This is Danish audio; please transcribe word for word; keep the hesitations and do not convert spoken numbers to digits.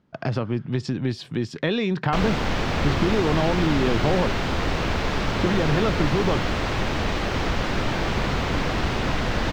Altså, hvis, hvis, hvis, hvis alle ens kampe bliver spillet under ordentlige forhold, så vil jeg hellere spille fodbold.